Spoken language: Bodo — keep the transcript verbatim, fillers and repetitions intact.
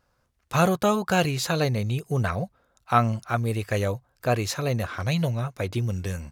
भारताव गारि सालायनायनि उनाव आं आमेरिकायाव गारि सालायनो हानाय नङा बायदि मोनदों।